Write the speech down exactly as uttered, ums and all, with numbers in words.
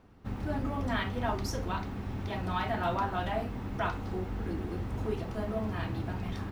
เพื่อนร่วมงานที่เรารู้สึกว่าอย่างน้อยแต่ละวันเราได้ปรับทุกข์หรือคุยกับเพื่อนร่วมงานมีบ้างไหมคะ